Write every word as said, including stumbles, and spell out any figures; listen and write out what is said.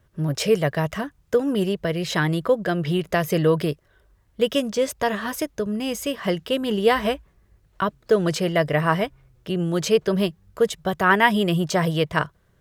मुझे लगा था तुम मेरी परेशानी को गंभीरता से लोगे, लेकिन जिस तरह से तुमने इसे हल्के में लिया है, अब तो मुझे लग रहा है कि मुझे तुम्हें कुछ बताना ही नहीं चाहिए था।